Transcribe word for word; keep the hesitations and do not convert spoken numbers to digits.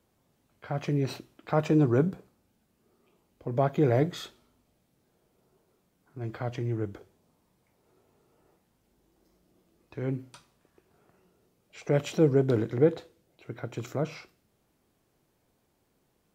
catching your catching the rib, pull back your legs, and then catching your rib. Turn, stretch the rib a little bit so it catches flush.